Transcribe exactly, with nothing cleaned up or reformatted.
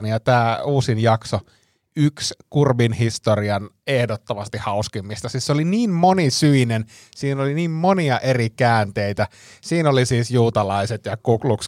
Ja tämä uusin jakso, yksi Kurbin historian ehdottomasti hauskimmista. Siis se oli niin monisyinen, siinä oli niin monia eri käänteitä. Siinä oli siis juutalaiset ja Ku Klux